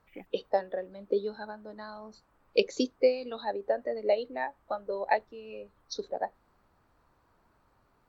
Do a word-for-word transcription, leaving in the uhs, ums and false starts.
¿Están realmente ellos abandonados? ¿Existen los habitantes de la isla cuando hay que sufragar?